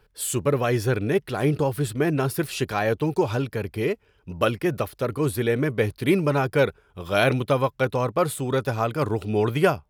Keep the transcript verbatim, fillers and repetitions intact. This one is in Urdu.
سپروائزر نے کلائنٹ آفس میں نہ صرف شکایتوں کو حل کر کے بلکہ دفتر کو ضلع میں بہترین بنا کر غیر متوقع طور پر صورت حال کا رخ موڑ دیا۔